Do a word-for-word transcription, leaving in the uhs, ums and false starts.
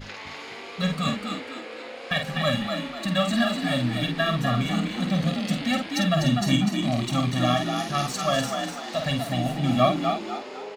Đơn cử tại thứ bảy, trận đấu sẽ được hành Việt Nam và Mỹ được tường thuật trực tiếp trên màn hình chính của trường thể thao Times Square tại thành phố New York.